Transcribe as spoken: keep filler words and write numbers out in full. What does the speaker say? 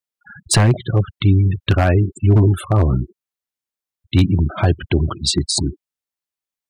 zeigt auf die drei jungen Frauen, die im Halbdunkel sitzen.